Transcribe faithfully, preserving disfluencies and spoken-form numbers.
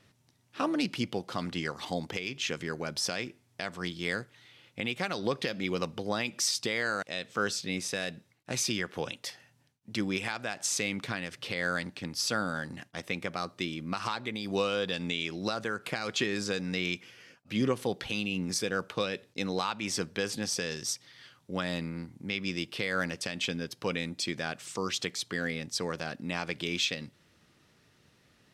How many people come to your homepage of your website every year? And he kind of looked at me with a blank stare at first, and he said, I see your point. Do we have that same kind of care and concern? I think about the mahogany wood and the leather couches and the beautiful paintings that are put in lobbies of businesses, when maybe the care and attention that's put into that first experience or that navigation